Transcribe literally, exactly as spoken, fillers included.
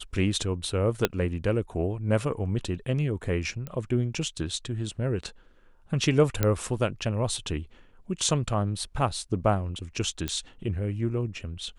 pleased to observe that Lady Delacour never omitted any occasion of doing justice to his merit, and she loved her for that generosity which sometimes passed the bounds of justice in her eulogiums.